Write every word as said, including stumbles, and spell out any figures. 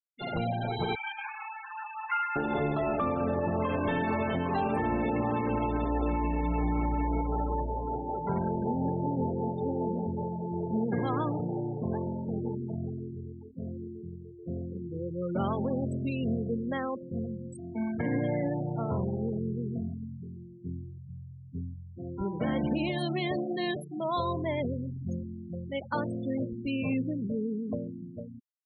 May our strength be renewed.